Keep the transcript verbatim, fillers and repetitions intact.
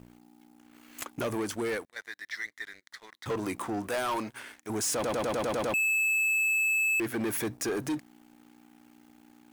In other words, where whether the drink didn't to- totally cool down, it was some, even if it uh, did